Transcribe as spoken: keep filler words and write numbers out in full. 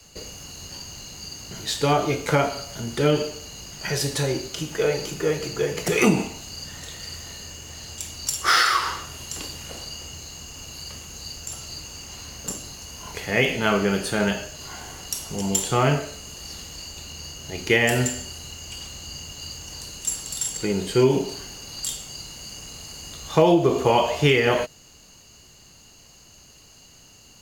You start your cut and don't hesitate. Keep going, keep going, keep going, keep going. Ooh. Okay, now we're going to turn it one more time. Again, clean the tool. Hold the pot here